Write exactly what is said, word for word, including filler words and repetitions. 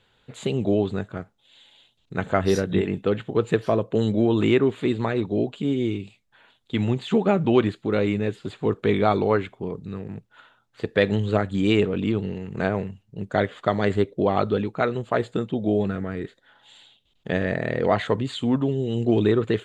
cem gols, né, cara? Na carreira dele. Sim. Então, tipo, quando você fala, pô, um goleiro fez mais gol que, que muitos jogadores por aí, né? Se você for pegar, lógico, não, você pega um zagueiro ali, um, né, um, um cara que fica mais recuado ali, o cara não faz tanto gol, né? Mas é, eu acho absurdo um, um goleiro ter